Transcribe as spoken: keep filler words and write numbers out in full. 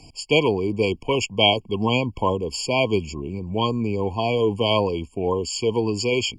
Steadily they pushed back the rampart of savagery and won the Ohio Valley for civilization.